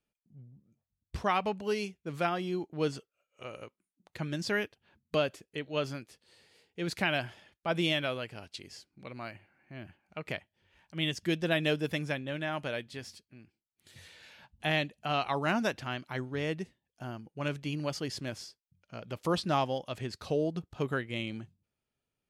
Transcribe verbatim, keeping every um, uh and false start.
probably the value was uh, commensurate, but it wasn't. It was kind of, by the end, I was like, oh, geez, what am I? Eh, okay. I mean, it's good that I know the things I know now, but I just... Mm. And uh, around that time, I read um, one of Dean Wesley Smith's, uh, the first novel of his cold poker game